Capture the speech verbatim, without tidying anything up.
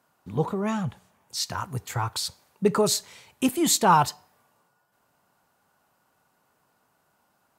Look around. Start with trucks. Because if you start